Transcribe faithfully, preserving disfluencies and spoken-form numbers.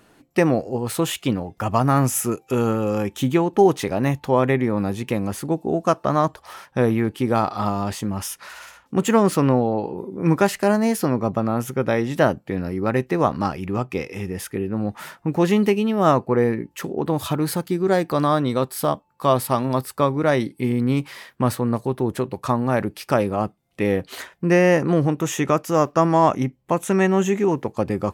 でも組織のガバナンス、企業統治がね問われるような事件がすごく多かったなという気がします。もちろんその昔からねそのガバナンスが大事だっていうのは言われてはまあいるわけですけれども、個人的にはこれちょうど春先ぐらいかな、にがつかさんがつかぐらいにまあそんなことをちょっと考える機会があって、でもうほんとしがつあたま一発目の授業とかで学